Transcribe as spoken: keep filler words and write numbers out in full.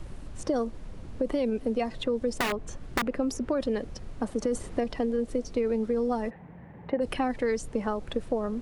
Still, with him in the actual result, they become subordinate, as it is their tendency to do in real life, to the characters they help to form.